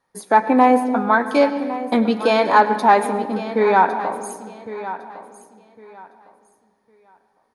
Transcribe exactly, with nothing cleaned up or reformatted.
recognized a market and began advertising in periodicals.